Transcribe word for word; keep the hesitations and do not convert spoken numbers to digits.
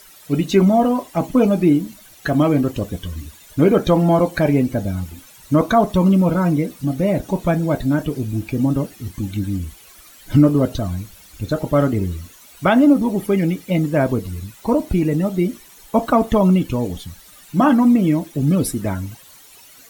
Odiochieng' moro Apuoyo nodhi kama wendo toke tong'. Noyudo tong' moro karieny ka dhahabu. Nokawo tong'ni morange maber kopani wat ng'ato obuke mondo otugi wiye. Nodwa tawe to chako paro diriyo. Bang'e noduogo fwenyo ni en dhahabu adieri. Koro pile ne odhi okawo tong'ni to ouso. Ma nomiyo omewo sidang'.